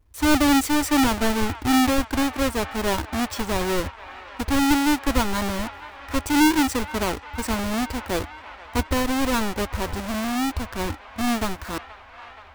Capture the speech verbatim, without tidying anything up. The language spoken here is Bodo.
सादानसो सोनाबारि इन्ड'-ग्रीक राजाफोरा मिथिजायो। बिथांमोननि गोबाङानो खाथिनि ओनसोलफोराव फोसावनायनि थाखाय अटारी रां गथा दिहुननायनि थाखाय मुंदांखा।